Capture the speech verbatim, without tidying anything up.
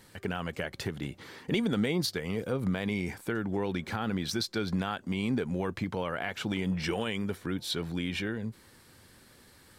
economic activity. And even the mainstay of many third world economies, this does not mean that more people are actually enjoying the fruits of leisure. And